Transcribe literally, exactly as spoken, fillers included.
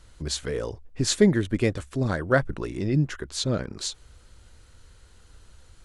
Miss Vale. His fingers began to fly rapidly in intricate signs.